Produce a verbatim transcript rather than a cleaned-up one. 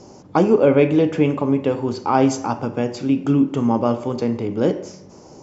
are you a regular train commuter whose eyes are perpetually glued to mobile phones and tablets